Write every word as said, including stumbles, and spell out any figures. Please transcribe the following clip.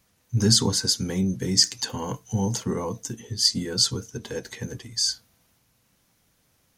This was his main bass guitar all throughout his years with the Dead Kennedys.